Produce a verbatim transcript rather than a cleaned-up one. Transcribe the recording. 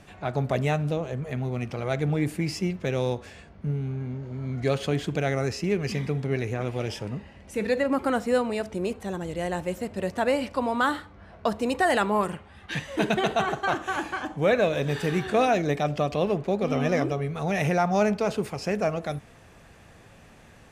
acompañando, es, es muy bonito. La verdad que es muy difícil, pero mmm, yo soy súper agradecido y me siento un privilegiado por eso, ¿no? Siempre te hemos conocido muy optimista la mayoría de las veces, pero esta vez es como más optimista del amor. Bueno, en este disco le canto a todo un poco, también uh-huh. le canto a mi... Bueno, es el amor en todas sus facetas, ¿no?